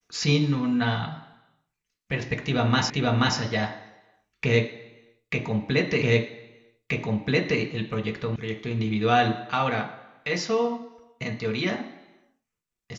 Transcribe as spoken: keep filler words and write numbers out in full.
sin una perspectiva más, más allá que, que, complete, que, que complete el proyecto, un proyecto individual. Ahora, eso en teoría